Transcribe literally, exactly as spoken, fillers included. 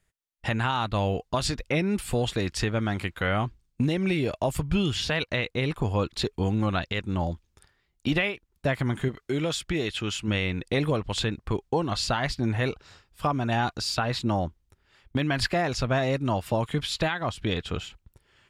Han har dog også et andet forslag til, hvad man kan gøre, nemlig at forbyde salg af alkohol til unge under atten år. I dag der kan man købe øl og spiritus med en alkoholprocent på under seksten komma fem fra man er seksten år. Men man skal altså være atten år for at købe stærkere spiritus.